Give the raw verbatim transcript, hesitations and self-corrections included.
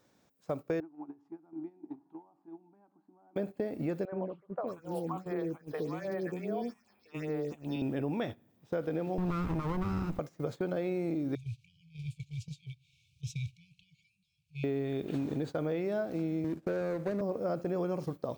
San Pedro, como les decía, también entró hace un mes aproximadamente y ya tenemos los resultados. Tenemos más de treinta y nueve detenidos eh, en, en un mes. O sea, tenemos una, una buena participación ahí de eh, en, en esa medida y eh, bueno, han tenido buenos resultados.